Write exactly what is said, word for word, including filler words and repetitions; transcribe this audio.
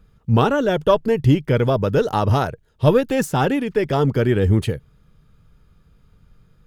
મારા લેપટોપને ઠીક કરવા બદલ આભાર. હવે તે સારી રીતે કામ કરી રહ્યું છે.